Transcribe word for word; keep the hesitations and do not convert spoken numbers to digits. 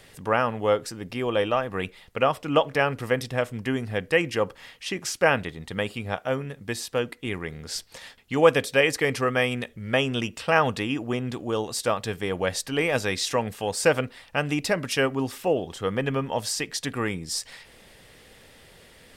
Brown works at the Guiole Library, but after lockdown prevented her from doing her day job, she expanded into making her own bespoke earrings. Your weather today is going to remain mainly cloudy. Wind will start to veer westerly as a strong force seven, and the temperature will fall to a minimum of six degrees.